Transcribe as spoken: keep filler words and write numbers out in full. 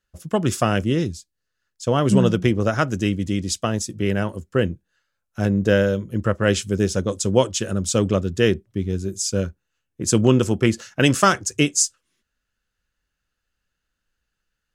for probably five years. So I was mm. one of the people that had the D V D despite it being out of print. And um, in preparation for this, I got to watch it, and I'm so glad I did, because it's uh, it's a wonderful piece. And in fact, it's